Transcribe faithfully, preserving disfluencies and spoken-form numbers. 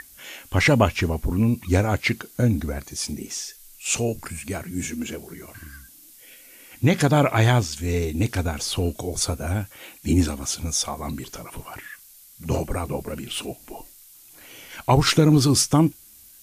Paşabahçe vapurunun yarı açık ön güvertesindeyiz. Soğuk rüzgar yüzümüze vuruyor. Ne kadar ayaz ve ne kadar soğuk olsa da deniz havasının sağlam bir tarafı var. Dobra dobra bir soğuk bu. Avuçlarımızı ısıtan